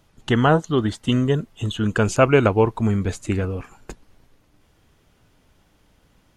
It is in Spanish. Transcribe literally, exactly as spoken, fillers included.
que más lo distinguen en su incansable labor como investigador.